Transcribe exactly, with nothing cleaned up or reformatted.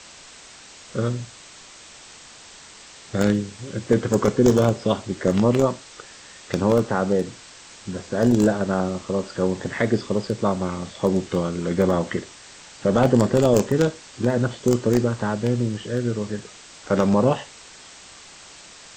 اه. ايوه. انت انت فكرتني بواحد صاحبي كان مره، كان هو تعبان، بس قال لي لا انا خلاص، كان كان حاجز خلاص يطلع مع اصحابه بتوع الجامعه وكده. فبعد ما طلع وكده لقى نفسه طول الطريق بقى تعبان ومش قادر وكده. فلما راح